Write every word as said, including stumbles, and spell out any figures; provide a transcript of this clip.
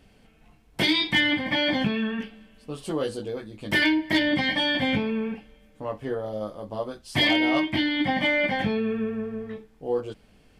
So there's two ways to do it. You can come up here uh, above it, slide up, or just